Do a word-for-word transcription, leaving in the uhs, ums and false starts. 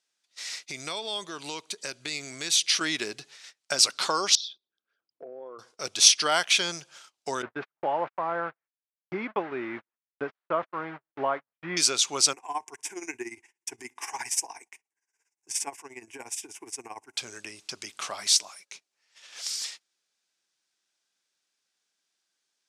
He no longer looked at being mistreated as a curse or a distraction or a disqualifier. He believed that suffering like Jesus was an opportunity to be Christ-like. The suffering and justice was an opportunity to be Christ-like.